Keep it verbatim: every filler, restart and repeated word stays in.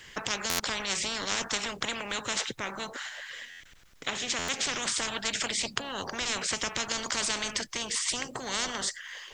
pagando carnezinho lá, teve um primo meu que eu acho que pagou. A gente até tirou sarro dele e falei assim, pô, meu, você tá pagando o casamento tem cinco anos